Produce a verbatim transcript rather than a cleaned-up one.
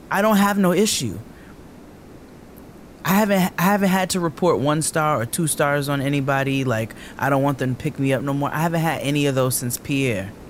I don't have no issue. I haven't I haven't had to report one star or two stars on anybody. Like, I don't want them to pick me up no more. I haven't had any of those since Pierre.